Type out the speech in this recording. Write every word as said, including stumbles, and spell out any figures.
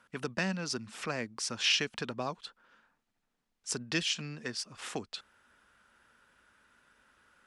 If the banners and flags are shifted about, sedition is afoot.